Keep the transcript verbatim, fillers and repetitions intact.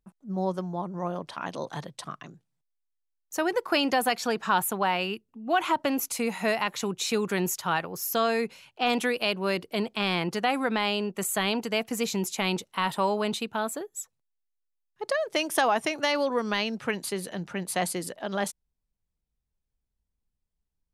more than one royal title at a time. So when the Queen does actually pass away, what happens to her actual children's titles? So Andrew, Edward and Anne, do they remain the same? Do their positions change at all when she passes? I don't think so. I think they will remain princes and princesses unless